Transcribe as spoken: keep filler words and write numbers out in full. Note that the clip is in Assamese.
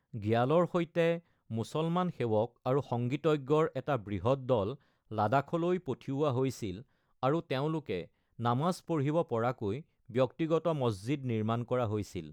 গ্যালৰ সৈতে মুছলমান সেৱক আৰু সংগীতজ্ঞৰ এটা বৃহৎ দল লাডাখলৈ পঠিওৱা হৈছিল আৰু তেওঁলোকে নামাজ পঢ়িব পৰাকৈ ব্যক্তিগত মছজিদ নিৰ্মাণ কৰা হৈছিল।